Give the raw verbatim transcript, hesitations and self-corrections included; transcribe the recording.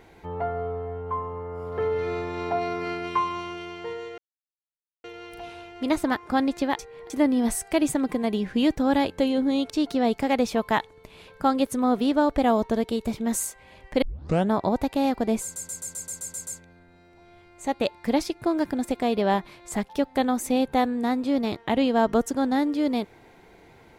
皆様こんにちは。シドニーはすっかり寒くなり冬到来という雰囲気。地域はいかがでしょうか。今月もビーバーオペラをお届けいたします。プロの大竹彩子です。さて、クラシック音楽の世界では作曲家の生誕何十年あるいは没後何十年